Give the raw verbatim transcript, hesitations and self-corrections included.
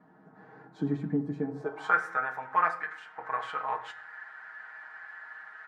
trzydzieści pięć tysięcy. Przez telefon po raz pierwszy poproszę o